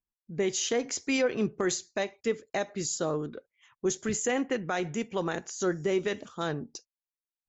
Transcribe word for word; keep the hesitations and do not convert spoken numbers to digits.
The Shakespeare in Perspective episode was presented by diplomat Sir David Hunt.